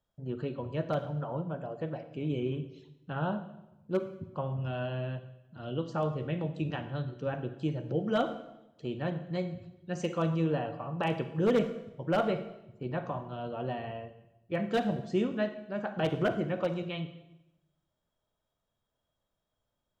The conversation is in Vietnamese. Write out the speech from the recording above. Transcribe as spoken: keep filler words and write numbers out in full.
nhiều khi còn nhớ tên hông nổi mà đòi kết bạn kiểu gì. Đó, lúc còn, ờ, ờ, lúc sau thì mấy môn chuyên ngành hơn thì tụi anh được chia thành bốn lớp, thì nó nó nó sẽ coi như là khoảng ba chục đứa đi, một lớp đi, thì nó còn, ờ, gọi là, gắn kết hơn một xíu, nó nó ba chục lớp thì nó coi như ngang